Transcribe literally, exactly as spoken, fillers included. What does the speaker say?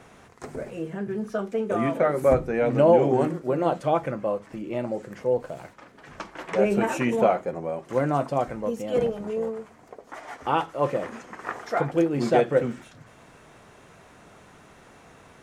for eight hundred and something dollars. Are you talking about the other no, new one? We're not talking about the animal control car. That's they what she's one. talking about. We're not talking about He's the animal control. He's getting a new Ah, okay. Truck. Completely we separate.